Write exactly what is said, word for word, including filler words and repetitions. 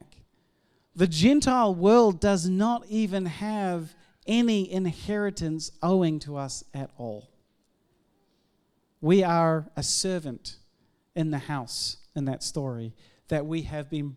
The Gentile world does not even have any inheritance owing to us at all. We are a servant in the house in that story, that we have been